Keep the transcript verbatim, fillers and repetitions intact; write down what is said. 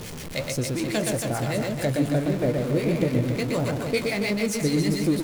Access भी कर सकता है कभी कभी बैठे हुए इंटरनेट के द्वारा। It enables business to